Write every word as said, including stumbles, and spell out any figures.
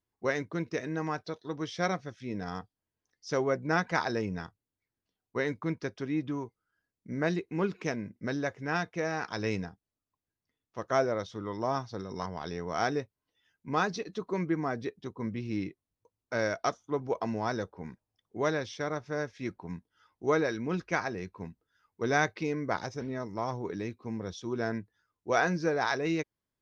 وإن كنت إنما تطلب الشرف فينا سودناك علينا، وإن كنت تريد ملكا ملكناك علينا. فقال رسول الله صلى الله عليه وآله: ما جئتكم بما جئتكم به أطلب أموالكم ولا الشرف فيكم ولا الملك عليكم، ولكن بعثني الله إليكم رسولا وأنزل علي